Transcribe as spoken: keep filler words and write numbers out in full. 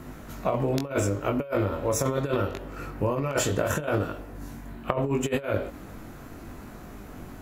أبو مازن أبانا وسندنا، وأناشد أخانا أبو جهاد